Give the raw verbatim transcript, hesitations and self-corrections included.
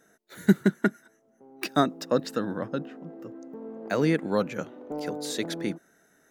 Can't touch the Raj? What the? Elliot Rodger killed six people.